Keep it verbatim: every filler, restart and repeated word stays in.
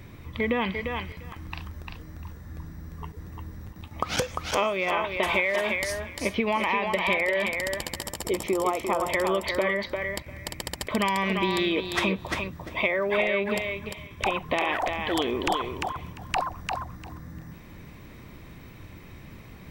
You're done. You're done. Oh yeah, oh, yeah. The, hair. the hair. If you want to add, the hair, add the hair, if you like if you how like the hair, how looks, hair better, looks better, put on, put on the, the pink, pink hair wig, hair wig paint that, that blue. blue.